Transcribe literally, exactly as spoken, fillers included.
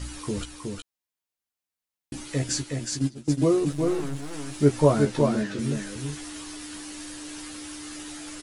Of course, of course. Executions of the world, world required, required to marry.